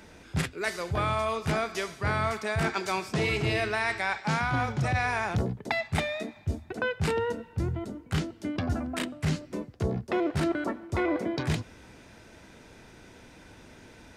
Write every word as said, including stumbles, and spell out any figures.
Like the walls of Gibraltar, I'm gonna stay here like an altar.